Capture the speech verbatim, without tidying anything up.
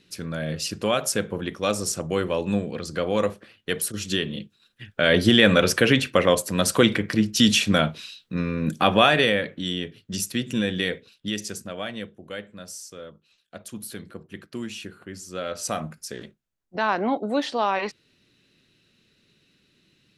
Твенная ситуация повлекла за собой волну разговоров и обсуждений. Э, Елена, расскажите, пожалуйста, насколько критична м, авария и действительно ли есть основания пугать нас э, отсутствием комплектующих из-за санкций? Да, ну вышла